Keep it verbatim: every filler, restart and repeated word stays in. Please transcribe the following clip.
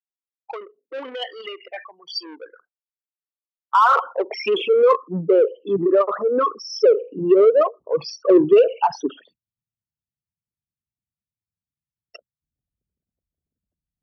con una letra como símbolo. A, oxígeno, B, hidrógeno, C, yodo o, o D, azufre.